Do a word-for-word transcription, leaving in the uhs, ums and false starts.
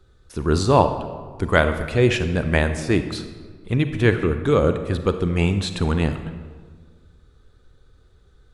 The result, the gratification that man seeks. Any particular good is but the means to an end.